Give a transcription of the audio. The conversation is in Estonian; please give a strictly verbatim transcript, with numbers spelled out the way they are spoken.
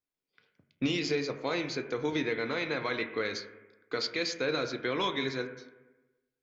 Nii seisab vaimsete huvidega naine valiku ees, kas kesta edasi bioloogiliselt?